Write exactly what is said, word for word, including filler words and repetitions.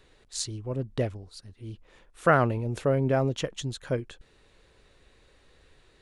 "See what a devil," said he, frowning and throwing down the Chechen's coat.